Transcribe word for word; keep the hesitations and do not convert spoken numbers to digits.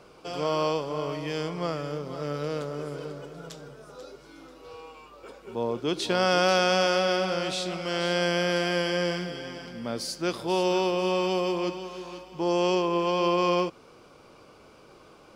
قایمم با دو چشم مست خود با